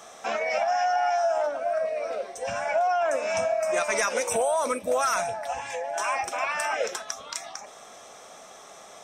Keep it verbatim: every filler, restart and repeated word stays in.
อย่าขยับไม่โค้มันกลัว